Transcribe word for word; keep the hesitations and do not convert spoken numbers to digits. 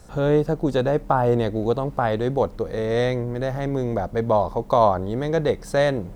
เฮ้ยถ้ากูจะได้ไปเนี่ยกูก็ต้องไปด้วยบทตัวเองไม่ได้ให้มึงแบบไปบอกเขาก่อนงี้แม่งก็เด็กเส้น